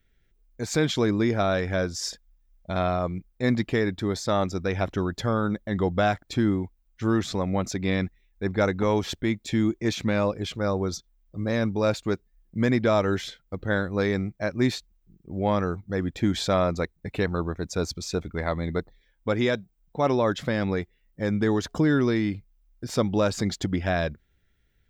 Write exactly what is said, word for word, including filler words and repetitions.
essentially Lehi has um, indicated to his sons that they have to return and go back to Jerusalem once again. They've got to go speak to Ishmael. Ishmael was a man blessed with many daughters, apparently, and at least one or maybe two sons. I, I can't remember if it says specifically how many, but but he had quite a large family, and there was clearly some blessings to be had.